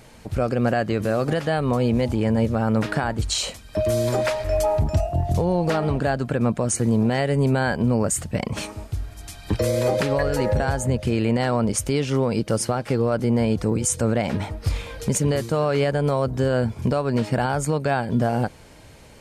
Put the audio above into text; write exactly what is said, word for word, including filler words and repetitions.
U programu Radio Beograda moje ime Dijana Ivanov-Kadić. U glavnom gradu prema poslednjim merenjima nula stepeni. I volili praznike ili ne, oni stižu i to svake godine i to u isto vreme. Mislim da je to jedan od dovoljnih razloga da